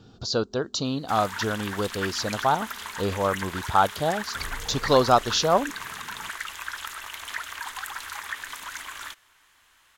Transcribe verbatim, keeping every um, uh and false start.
episode thirteen of Journey with a Cinephile, a horror movie podcast. To close out the show,